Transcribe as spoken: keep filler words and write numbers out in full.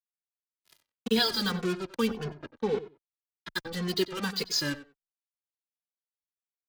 He held a number of appointments at court and in the diplomatic service.